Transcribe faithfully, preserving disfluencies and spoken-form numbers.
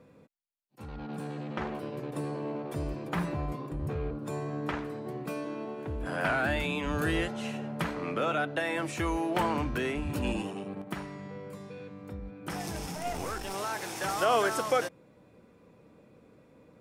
I ain't rich, but I damn sure wanna be. Working like a dog. No, it's a fuck.